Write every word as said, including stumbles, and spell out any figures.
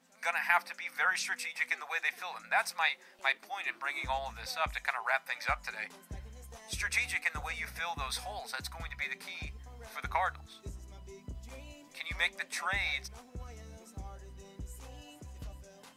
going to have to be very strategic in the way they fill them. That's my, my point in bringing all of this up to kind of wrap things up today. Strategic in the way you fill those holes. That's going to be the key for the Cardinals. Can you make the trades